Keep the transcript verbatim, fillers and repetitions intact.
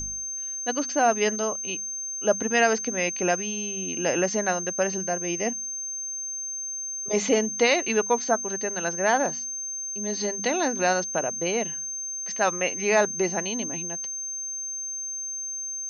La cosa que estaba viendo y la primera vez que me que la vi, la, la escena donde aparece el Darth Vader, me senté y veo cómo estaba correteando en las gradas. Y me senté en las gradas para ver. Que estaba, me, llega al mezanín, imagínate.